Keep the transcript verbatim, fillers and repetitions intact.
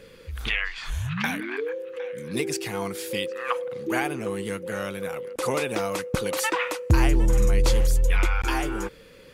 Gary. Niggas counterfeit. I'm riding over your girl and I recorded all the clips. I want my chips. I want